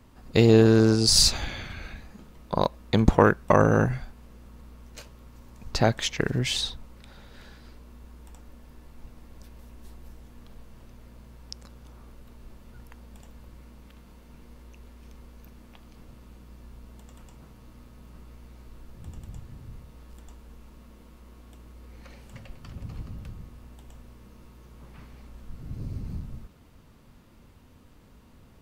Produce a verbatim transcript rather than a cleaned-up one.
is, well, import our textures.